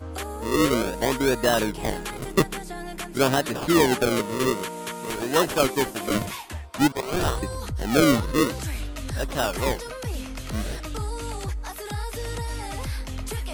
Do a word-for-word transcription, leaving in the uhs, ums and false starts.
Ugh, don't do a dotted count. You don't have to see everything in the movie. It works out different, though. You behind it, and then you see it. That's how it works.